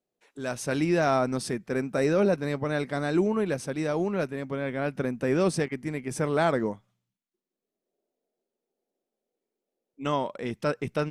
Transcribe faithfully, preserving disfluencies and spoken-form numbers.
La salida, no sé, treinta y dos la tenía que poner al canal uno y la salida uno la tenía que poner al canal treinta y dos, o sea que tiene que ser largo. No, está, está,